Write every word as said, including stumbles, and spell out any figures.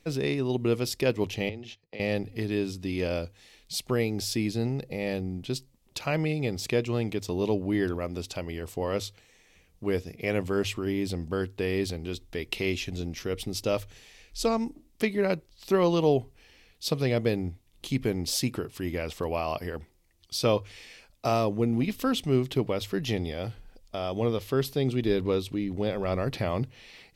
has a little bit of a schedule change, and it is the uh, spring season, and just timing and scheduling gets a little weird around this time of year for us with anniversaries and birthdays and just vacations and trips and stuff. So I'm figured I'd throw a little something I've been keeping secret for you guys for a while out here. So uh, when we first moved to West Virginia, uh, one of the first things we did was we went around our town